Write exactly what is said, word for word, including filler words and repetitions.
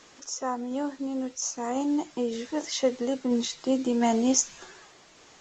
تسعمية وتنين وتسعين يجبد Chadli Ben Jdid iman-is